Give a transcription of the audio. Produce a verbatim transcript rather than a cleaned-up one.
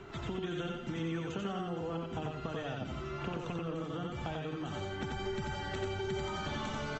Studiyodan meni Yokşan Anlıq'an alıp barayar. Torkunlarımızdan ayrılma.